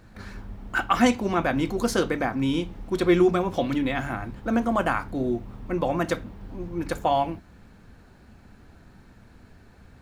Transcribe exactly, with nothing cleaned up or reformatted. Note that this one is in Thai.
เอาให้กูมาแบบนี้กูก็เสิร์ฟไปแบบนี้กูจะไปรู้ไหมว่าผมมันอยู่ในอาหารแล้วมันก็มาด่ากูมันบอกว่ามันจะมันจะฟ้อง